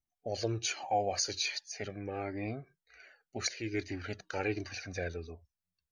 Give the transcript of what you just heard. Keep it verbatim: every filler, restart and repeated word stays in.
Уламж хов асаж Цэрмаагийн бүслэхийгээр дэврэхэд гарыг нь түлхэн зайлуулав.